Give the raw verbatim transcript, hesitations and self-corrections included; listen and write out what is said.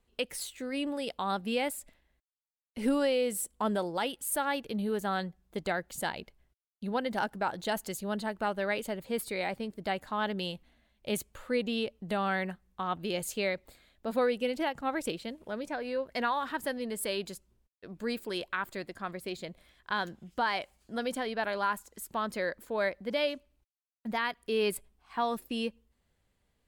extremely obvious who is on the light side and who is on the dark side. You want to talk about justice. You want to talk about the right side of history. I think the dichotomy is pretty darn obvious here. Before we get into that conversation, let me tell you, and I'll have something to say just briefly after the conversation. Um, but let me tell you about our last sponsor for the day. That is Healthy